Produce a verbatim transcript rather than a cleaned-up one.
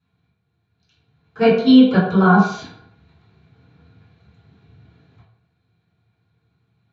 какие-то plus